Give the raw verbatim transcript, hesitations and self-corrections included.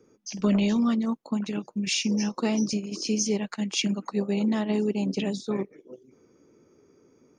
mboneyeho umwanya wo kongera kumushimira ko yangiriye icyizere akanshinga kuyobora Intara y'Uburengerazuba